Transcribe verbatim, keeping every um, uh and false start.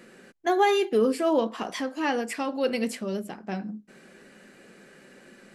那万一比如说我跑太快了，超过那个球了咋办呢？